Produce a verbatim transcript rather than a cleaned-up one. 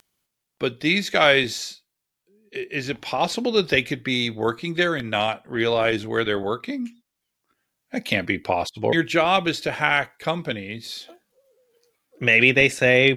But these guys, is it possible that they could be working there and not realize where they're working? That can't be possible. Your job is to hack companies. Maybe they say